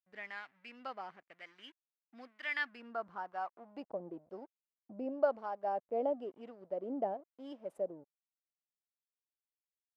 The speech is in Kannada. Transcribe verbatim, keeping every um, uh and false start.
ಮುದ್ರಣ ಬಿಂಬವಾಹಕದಲ್ಲಿ ಮುದ್ರಣ ಬಿಂಬ ಭಾಗ ಉಬ್ಬಿಕೊಂಡಿದ್ದು ಬಿಂಬ ಭಾಗ ಕೆಳಗೆ ಇರುವುದರಿಂದ ಈ ಹೆಸರು.